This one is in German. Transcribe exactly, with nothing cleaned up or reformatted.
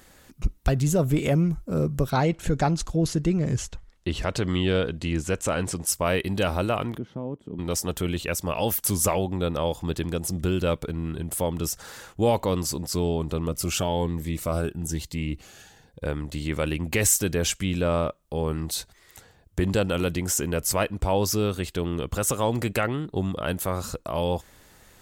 bei dieser W M äh, bereit für ganz große Dinge ist. Ich hatte mir die Sätze eins und zwei in der Halle angeschaut, um das natürlich erstmal aufzusaugen, dann auch mit dem ganzen Build-up in, in Form des Walk-Ons und so und dann mal zu schauen, wie verhalten sich die, ähm, die jeweiligen Gäste der Spieler und bin dann allerdings in der zweiten Pause Richtung Presseraum gegangen, um einfach auch